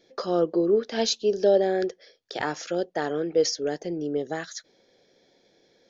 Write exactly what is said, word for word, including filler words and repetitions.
کارگروه تشکیل دادند که افراد در آن به صورت نیمه وقت